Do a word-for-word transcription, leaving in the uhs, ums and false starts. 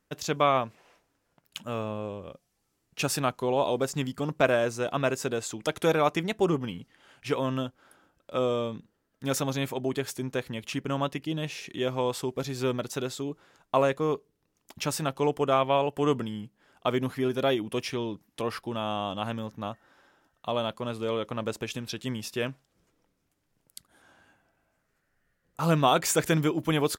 třeba uh, časy na kolo a obecně výkon Pereze a Mercedesu, tak to je relativně podobný, že on uh, měl samozřejmě v obou těch stintech měkčí pneumatiky než jeho soupeři z Mercedesu, ale jako časy na kolo podával podobný a v jednu chvíli teda i útočil trošku na, na Hamiltona, ale nakonec dojel jako na bezpečném třetím místě. Ale Max, tak ten byl úplně od